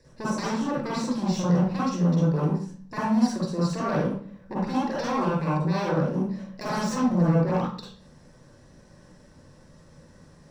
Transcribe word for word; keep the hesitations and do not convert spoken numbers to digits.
His accurate execution and patronage of both, and useful to the story, will keep the dialogue warily, as I simply regret.